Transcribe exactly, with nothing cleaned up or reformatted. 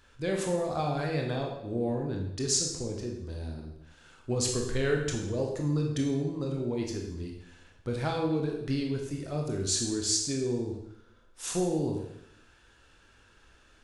Therefore I, an outworn and disappointed man, was prepared to welcome the doom that awaited me. But how would it be with the others who were still full